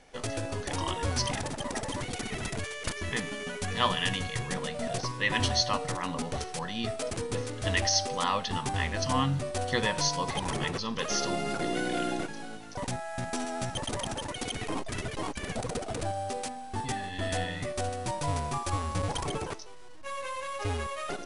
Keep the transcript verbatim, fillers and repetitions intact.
Pokemon in this game. I mean, hell, in any game, really, because they eventually stop at around level forty with an Exploud and a Magneton. Here they have a Slowking and a Magnezone, but it's still really good. Yay.